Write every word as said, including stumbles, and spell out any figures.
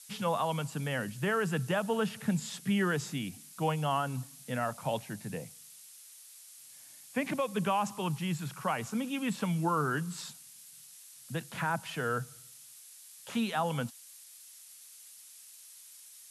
elements of marriage. There is a devilish conspiracy going on in our culture today. Think about the gospel of Jesus Christ. Let me give you some words that capture key elements.